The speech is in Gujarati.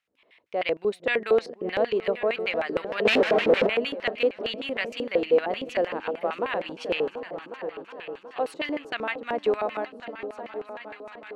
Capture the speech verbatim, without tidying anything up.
ત્યારે બુસ્ટર ડોઝ ન લીધો હોય તેવા લોકોને વહેલી તકે ત્રીજી રસી લઈ લેવાની સલાહ આપવામાં આવી છે. ઓસ્ટ્રેલિયન સમાજમાં જોવા મળતું